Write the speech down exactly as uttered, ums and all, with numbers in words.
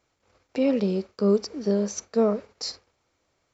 Barely got the skirt.